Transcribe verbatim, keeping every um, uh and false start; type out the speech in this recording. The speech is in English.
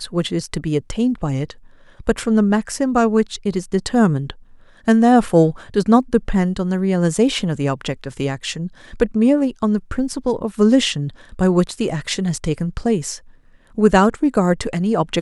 object which is to be attained by it, but from the maxim by which it is determined, and therefore does not depend on the realization of the object of the action, but merely on the principle of volition by which the action has taken place, without regard to any object